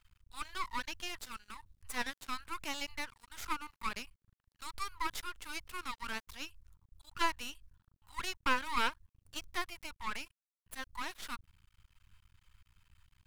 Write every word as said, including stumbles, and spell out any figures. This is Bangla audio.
অন্য অনেকের জন্য যারা চন্দ্র ক্যালেন্ডার অনুসরণ করে নতুন বছর চৈত্র নবরাত্রি, উগাদি, গুড়ি পাড়োয়া ইত্যাদিতে পড়ে, যা কয়েক সপ্তাহ